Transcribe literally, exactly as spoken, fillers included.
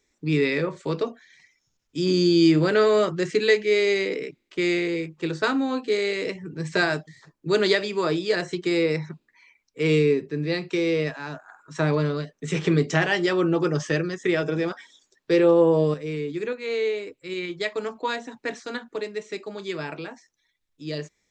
videos, fotos. Y bueno, decirle que, que, que los amo, que, o sea, bueno, ya vivo ahí, así que eh, tendrían que, ah, o sea, bueno, si es que me echaran ya por no conocerme, sería otro tema, pero eh, yo creo que eh, ya conozco a esas personas, por ende sé cómo llevarlas, y al